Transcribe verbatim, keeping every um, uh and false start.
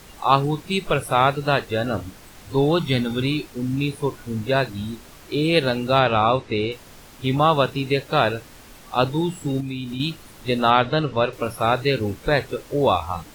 आहूति प्रसाद दा जन्म दो जनवरी उन्नीस सौ ठुंजा गी ए रंगा राव ते हिमावती दे घर अदुसुमिली जनार्दन वर प्रसाद दे रूपै च होआ हा।